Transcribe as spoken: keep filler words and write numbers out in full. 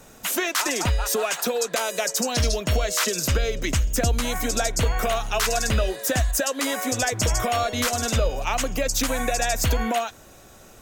fifty. So I told her I got twenty-one questions, baby. Tell me if you like Bacardi, I wanna know. T- tell me if you like Bacardi on the low. I'ma get you in that Aston Martin.